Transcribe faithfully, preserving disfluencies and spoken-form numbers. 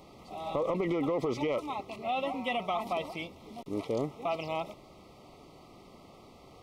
How, how big do the gophers get? Uh, they can get about five feet. Okay. Five and a half.